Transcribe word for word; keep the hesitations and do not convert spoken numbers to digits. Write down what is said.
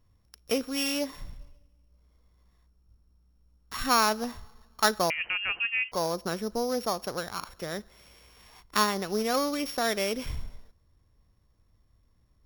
if we have our goal, goals, measurable results that we're after, and we know where we started,